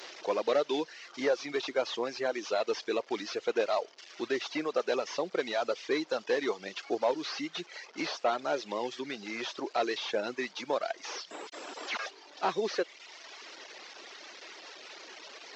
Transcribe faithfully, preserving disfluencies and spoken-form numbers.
colaborador e as investigações realizadas pela Polícia Federal. O destino da delação premiada feita anteriormente por Mauro Cid está nas mãos do ministro Alexandre de Moraes. A Rússia